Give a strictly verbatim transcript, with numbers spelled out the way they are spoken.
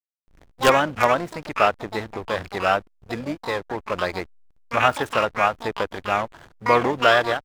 जवान भवानी सिंह की पार्थिव देह दोपहर के बाद दिल्ली एयरपोर्ट पर लाई गई। वहां से सड़क मार्ग से पैतृक गांव बड़ौद लाया गया।